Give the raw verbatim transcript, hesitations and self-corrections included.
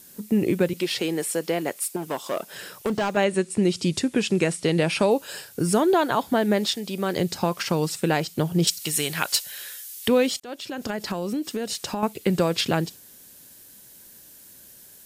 über die Geschehnisse der letzten Woche. Und dabei sitzen nicht die typischen Gäste in der Show, sondern auch mal Menschen, die man in Talkshows vielleicht noch nicht gesehen hat. Durch Deutschland dreitausend wird Talk in Deutschland